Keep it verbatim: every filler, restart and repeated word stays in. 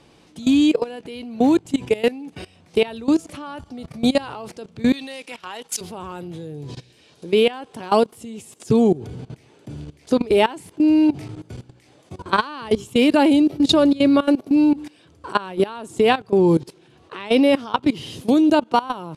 die oder den Mutigen, der Lust hat, mit mir auf der Bühne Gehalt zu verhandeln? Wer traut sich's zu? Zum Ersten, ah, ich sehe da hinten schon jemanden. Ah ja, sehr gut. Eine habe ich, wunderbar.